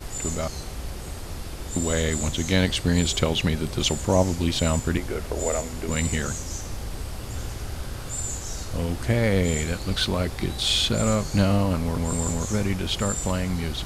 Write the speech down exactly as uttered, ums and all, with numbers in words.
to about the way. Once again, experience tells me that this will probably sound pretty good for what I'm doing here. Okay, that looks like it's set up now, and we're, we're, we're ready to start playing music.